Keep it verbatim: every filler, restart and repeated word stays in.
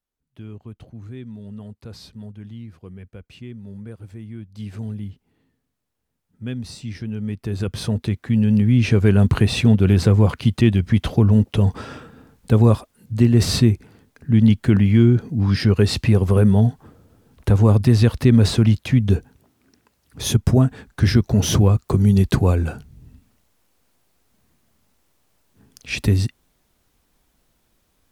de retrouver mon entassement de livres, mes papiers, mon merveilleux divan-lit. Même si je ne m'étais absenté qu'une nuit, j'avais l'impression de les avoir quittés depuis trop longtemps, d'avoir délaissé l'unique lieu où je respire vraiment, d'avoir déserté ma solitude, ce point que je conçois comme une étoile. J'étais